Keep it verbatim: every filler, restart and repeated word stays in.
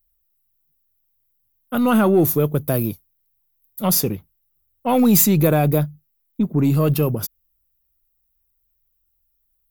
Anụ ọhịa wolf ekwetaghị. Ọ sịrị, ọnwa isii gara aga, i kwuru ihe ọjọọ gbasara